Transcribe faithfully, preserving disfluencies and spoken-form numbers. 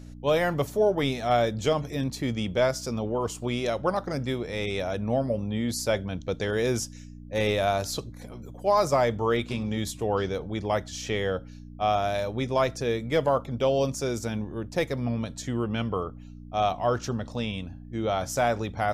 Well, Aaron, before we uh, jump into the best and the worst, we, uh, we're not going to do a, a normal news segment, but there is a uh, quasi-breaking news story that we'd like to share. Uh, we'd like to give our condolences and take a moment to remember uh, Archer McLean, who uh, sadly passed